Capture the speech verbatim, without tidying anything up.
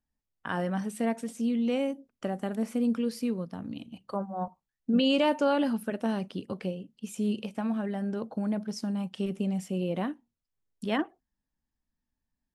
Además de ser accesible, tratar de ser inclusivo también. Es como, mira todas las ofertas aquí. Ok, y si estamos hablando con una persona que tiene ceguera, ¿ya?